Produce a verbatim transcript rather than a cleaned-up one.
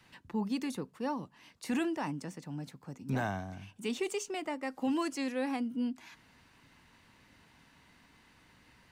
보기도 좋고요. 주름도 안 져서 정말 좋거든요. 네. 이제 휴지심에다가 고무줄을 한